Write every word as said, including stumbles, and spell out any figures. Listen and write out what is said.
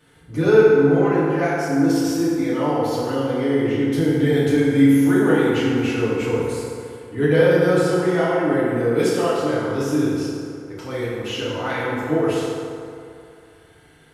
Good morning, Jackson, Mississippi, and all surrounding areas. You've tuned in to the Free Range Human Show of Choice, your daily dose of reality radio. It starts now. This is the Clay Engel Show. I am, of course,